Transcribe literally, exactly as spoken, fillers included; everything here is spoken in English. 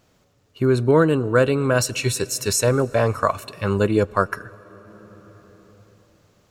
He was born in Reading, Massachusetts to Samuel Bancroft and Lydia Parker.